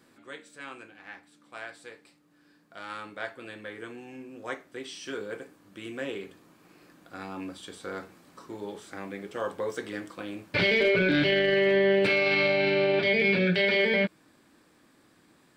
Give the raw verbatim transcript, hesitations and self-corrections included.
Great sounding axe, classic. Um, back when they made them like they should be made. Um, it's just a cool sounding guitar. Both again clean.